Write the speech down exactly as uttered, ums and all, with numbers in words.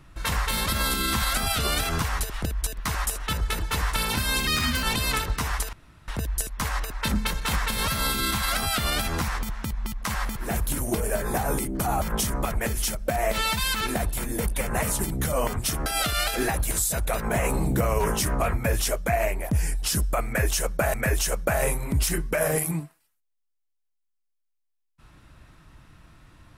Like you were a lollipop, chewed by Melcher Bang. Like you lick an ice cream cone, like you suck a mango, chewed by Melcher Bang. Chewed by Melcher Bang, Melcher Bang, chew bang.